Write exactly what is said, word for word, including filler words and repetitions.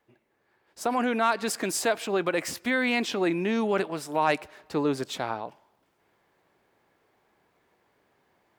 Someone who not just conceptually, but experientially knew what it was like to lose a child.